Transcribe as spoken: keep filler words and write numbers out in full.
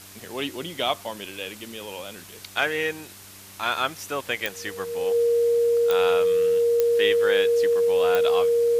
Here, what do you what do you got for me today to give me a little energy? I mean, I, I'm still thinking Super Bowl. Um, favorite Super Bowl ad,